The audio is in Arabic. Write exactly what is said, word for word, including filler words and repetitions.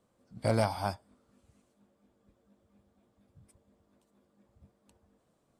بلعها.